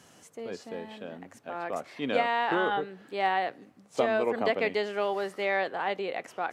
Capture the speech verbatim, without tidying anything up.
PlayStation, Xbox. Xbox. You know, yeah, um, yeah. Joe from Deco Digital was there at the Idea at Xbox